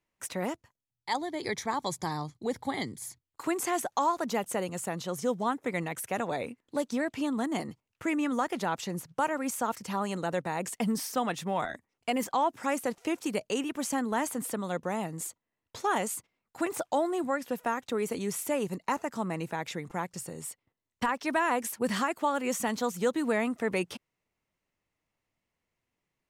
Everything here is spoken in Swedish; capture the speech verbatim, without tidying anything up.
Trip? Elevate your travel style with Quince. Quince has all the jet-setting essentials you'll want for your next getaway, like European linen, premium luggage options, buttery soft Italian leather bags, and so much more. And is all priced at fifty to eighty percent less than similar brands. Plus, Quince only works with factories that use safe and ethical manufacturing practices. Pack your bags with high-quality essentials you'll be wearing for vacation.